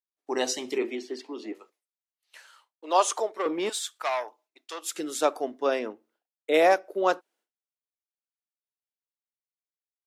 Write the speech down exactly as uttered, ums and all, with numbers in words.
por essa entrevista exclusiva. O nosso compromisso, Cal, e todos que nos acompanham, é com a